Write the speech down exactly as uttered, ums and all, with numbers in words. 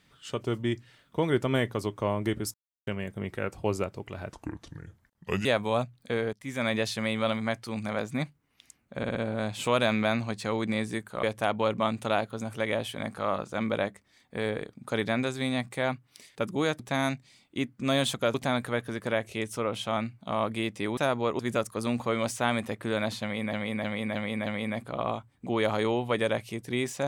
stb. Konkrétan melyek azok a gépész események, amiket hozzátok lehet kötni? Nagyjából tizenegy esemény van, amit meg tudunk nevezni. Ö, sorrendben, hogyha úgy nézzük, a gólyatáborban találkoznak legelsőnek az emberek ö, kari rendezvényekkel. Tehát gólya után itt nagyon sokat utána következik rá kétszorosan a gé té u tábor. Úgy vitatkozunk, hogy most számít-e külön eseménynek a gólyahajó, vagy a rekét része.